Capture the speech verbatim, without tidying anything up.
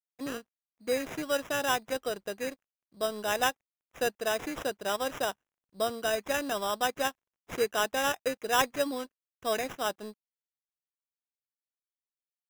देडशीं वर्सां राज्य करतकीर बंगालाक सतराशे सतरा वर्सा बंगालच्या नवाबाच्या शेकातळा एक राज्य म्हूण थोडे स्वातंत्र्य